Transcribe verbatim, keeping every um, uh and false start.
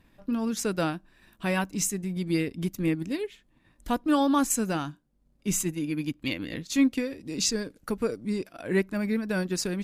Tatmin olursa da hayat istediği gibi gitmeyebilir. Tatmin olmazsa da istediği gibi gitmeyebilir. Çünkü işte kapı bir reklama girmeden önce söylemiş